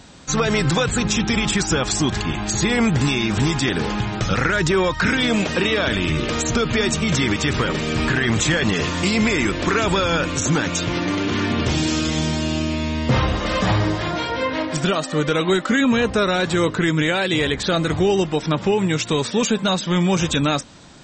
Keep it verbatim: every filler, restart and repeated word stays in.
С вами двадцать четыре часа в сутки, семь дней в неделю. Радио Крым Реалии, сто пять и девять эф эм. Крымчане имеют право знать. Здравствуй, дорогой Крым, это радио Крым Реалии, Александр Голубов. Напомню, что слушать нас вы можете на